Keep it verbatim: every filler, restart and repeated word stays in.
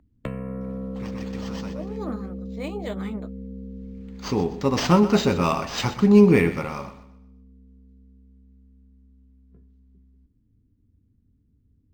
食べ物なんか全員じゃないんだ。そう、ただ参加者がひゃくにんぐらいいるから、